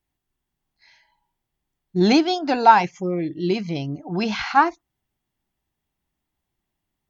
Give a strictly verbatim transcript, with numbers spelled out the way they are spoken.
Living the life we're living, we have